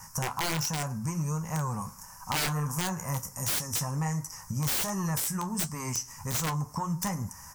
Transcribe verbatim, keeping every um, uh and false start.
ta' għaxar biljun euro. Għal il-gvern qed essenzjalment jissellef flus biex isom kuntent